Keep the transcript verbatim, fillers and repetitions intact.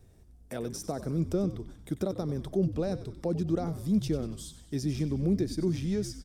Ela destaca, no entanto, que o tratamento completo pode durar vinte anos, exigindo muitas cirurgias